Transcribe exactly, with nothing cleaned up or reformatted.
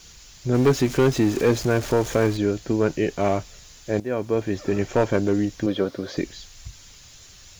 Number sequence is S nine four five zero two one eight R and date of birth is twenty-fourth February two thousand twenty-six.